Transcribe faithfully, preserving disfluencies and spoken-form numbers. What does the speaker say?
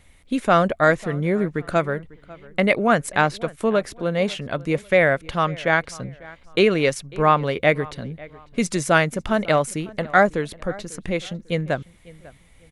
He found Arthur nearly recovered, and at once asked a full explanation of the affair of Tom Jackson, alias Bromley Egerton, his designs upon Elsie, and Arthur's participation in them.